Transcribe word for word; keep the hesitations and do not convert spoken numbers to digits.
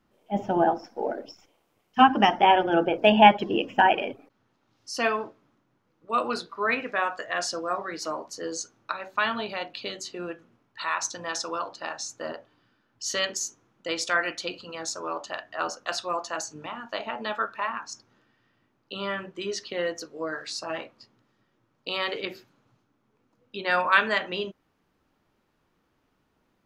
S O L scores. Talk about that a little bit. They had to be excited. So what was great about the S O L results is I finally had kids who had passed an S O L test that since they started taking S O L, te S O L tests in math, they had never passed. And these kids were psyched. And if, you know, I'm that mean